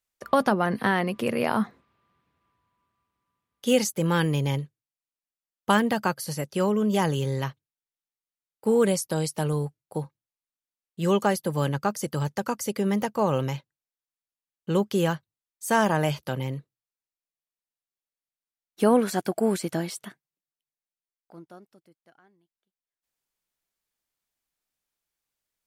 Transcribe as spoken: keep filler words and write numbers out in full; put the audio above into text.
Otavan äänikirjaa. Kirsti Manninen. Panda kaksoset joulun jäljillä. kuudestoista luukku. Julkaistu vuonna kaksituhattakaksikymmentäkolme. Lukija Saara Lehtonen. Joulusatu kuusitoista. Kun tonttutyttö Annikki